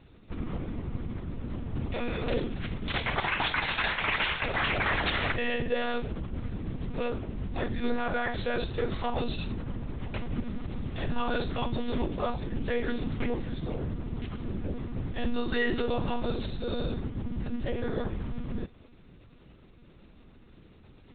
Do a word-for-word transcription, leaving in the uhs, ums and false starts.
And, uh, but I do have access to Hollis, and Hollis comes in little plastic containers in the grocery store. And the lid of the Hollis uh, container